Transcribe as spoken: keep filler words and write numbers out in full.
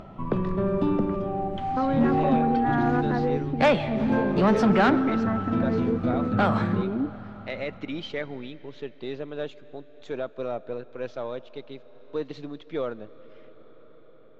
Hey, you want some gum? Oh. É, é triste, é ruim, com certeza, mas acho que o ponto de se olhar pela, pela, por essa ótica é que pode ter sido muito pior, né?